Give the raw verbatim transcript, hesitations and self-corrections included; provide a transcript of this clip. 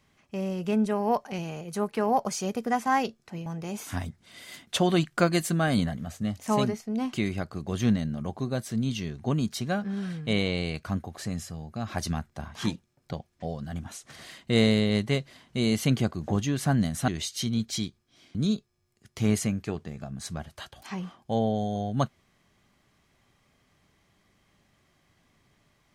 えー、現状を、えー、状況を教えてくださいというものです。はい、ちょうどいっかげつまえになりますね。そうですね。せんきゅうひゃくごじゅうねんのろくがつにじゅうごにちが、うんえー、韓国戦争が始まった日、はいとなります。えー、で、えー、せんきゅうひゃくごじゅうさんねんさんじゅうしちにちに停戦協定が結ばれたと。はい、おまあ